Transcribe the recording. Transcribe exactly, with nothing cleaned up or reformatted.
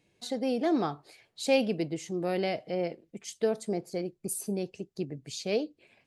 değil ama şey gibi düşün, böyle, eee, üç dört metrelik bir sineklik gibi bir şey.